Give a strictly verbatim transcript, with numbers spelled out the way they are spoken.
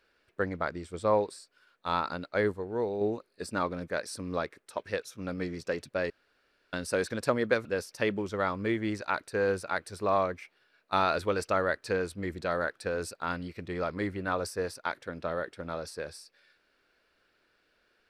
bringing back these results. Uh, and overall, it's now going to get some like top hits from the movies database. And so it's going to tell me a bit of this tables around movies, actors, actors large, uh, as well as directors, movie directors. And you can do like movie analysis, actor and director analysis.